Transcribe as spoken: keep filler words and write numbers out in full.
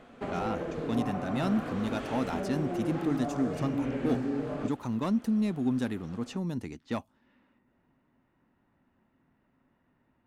조건이 된다면 금리가 더 낮은 디딤돌 대출을 우선 받고 부족한 건 특례 보금자리론으로 채우면 되겠죠.